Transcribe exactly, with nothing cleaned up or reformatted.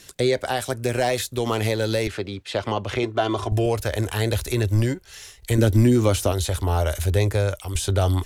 En je hebt eigenlijk de reis door mijn hele leven... die zeg maar begint bij mijn geboorte en eindigt in het nu. En dat nu was dan zeg maar, even denken, Amsterdam,